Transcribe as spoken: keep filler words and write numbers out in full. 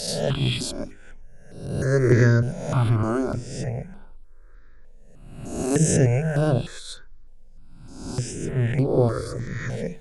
And again, I'll be right singing. Singing honest. The world.